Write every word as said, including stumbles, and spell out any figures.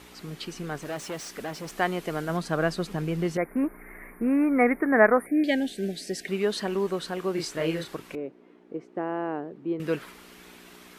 Pues muchísimas gracias, gracias Tania, te mandamos abrazos también desde aquí. Y Negrito en el Arroz sí ya nos, nos escribió saludos, algo distraídos porque está viendo el